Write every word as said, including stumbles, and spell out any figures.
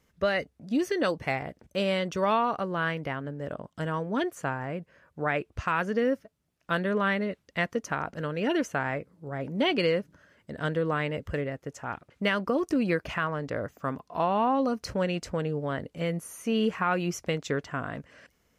But use a notepad and draw a line down the middle. And on one side, write positive, underline it at the top. And on the other side, write negative and underline it, put it at the top. Now go through your calendar from all of twenty twenty-one and see how you spent your time.